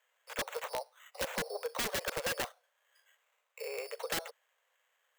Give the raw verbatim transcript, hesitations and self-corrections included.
לבדוק את עצמו איפה הוא בכל רגע ורגע נקודת